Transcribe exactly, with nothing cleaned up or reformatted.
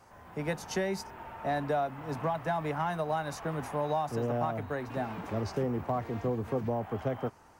He gets chased and uh, is brought down behind the line of scrimmage for a loss yeah. as the pocket breaks down. Got to stay in the pocket and throw the football, protect it.